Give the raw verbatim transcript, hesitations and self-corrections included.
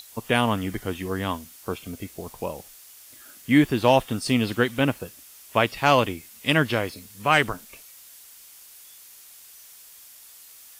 look down on you because you are young. First Timothy four twelve. Youth is often seen as a great benefit. Vitality, energizing, vibrant.